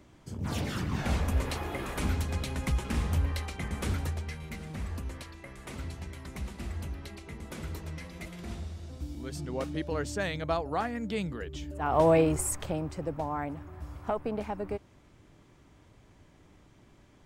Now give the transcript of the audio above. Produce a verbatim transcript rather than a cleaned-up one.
Listen to what people are saying about Ryan Gingrich. I always came to the barn hoping to have a good